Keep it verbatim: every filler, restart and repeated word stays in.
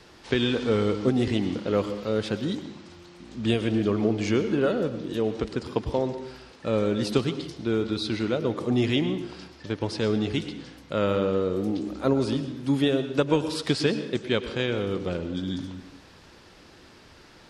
Je m'appelle euh, Onirim. Alors, euh, Shadi, bienvenue dans le monde du jeu déjà, et on peut peut-être reprendre euh, l'historique de, de ce jeu-là. Donc, Onirim, ça fait penser à onirique. Euh, allons-y, d'où vient d'abord ce que c'est, et puis après, euh, bah,